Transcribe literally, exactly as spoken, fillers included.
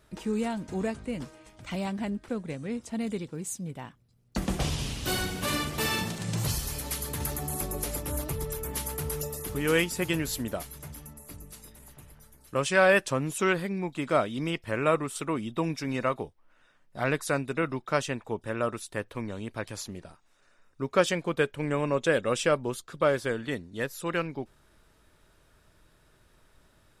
교양, 오락 등 다양한 프로그램을 전해드리고 있습니다. 브이오에이 세계뉴스입니다. 러시아의 전술 핵무기가 이미 벨라루스로 이동 중이라고 알렉산드르 루카셴코 벨라루스 대통령이 밝혔습니다. 루카셴코 대통령은 어제 러시아 모스크바에서 열린 옛 소련국